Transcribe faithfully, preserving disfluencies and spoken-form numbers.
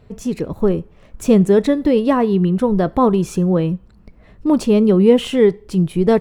记者会，谴责针对亚裔民众的暴力行为。目前纽约市警局的